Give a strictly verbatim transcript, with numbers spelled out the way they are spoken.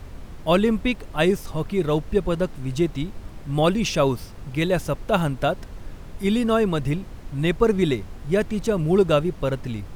Olympic ice hockey रौप्यपदक विजेती Molly शाउस गेल्या सप्ताहांतात इलिनॉयमधील Naperville या तिच्या मूळ गावी परतली.